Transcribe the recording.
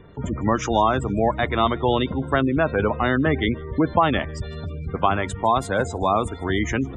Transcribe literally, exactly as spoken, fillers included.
to commercialize a more economical and eco-friendly method of iron making with Finex. The Finex process allows the creation